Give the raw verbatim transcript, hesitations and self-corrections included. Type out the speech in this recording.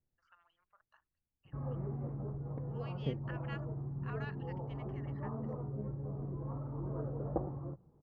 fue muy importante. Pero bueno, muy bien. Ahora ahora la que tiene que dejar es